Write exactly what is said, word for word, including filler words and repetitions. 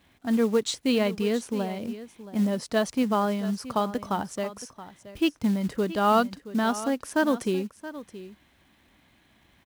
under which the ideas lay, in those dusty volumes called the classics, piqued him into a dogged, mouse-like subtlety